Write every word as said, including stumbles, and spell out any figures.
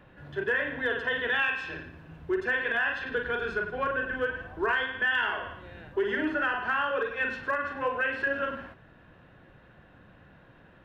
Today we are taking action. We're taking action because it's important to do it right now. We're using our power to end structural racism